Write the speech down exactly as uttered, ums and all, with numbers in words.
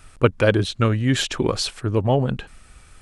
but that is no use to us for the moment.